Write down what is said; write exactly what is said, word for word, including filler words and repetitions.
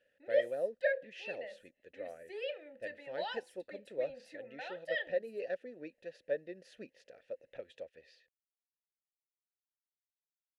Very well, you shall sweep the drive. Then five pence will come to us, and you shall have a penny every week to spend in sweet stuff at the post office.